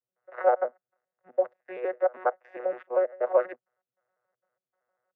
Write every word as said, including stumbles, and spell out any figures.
מוציא את המקסימום שלו, את יכולת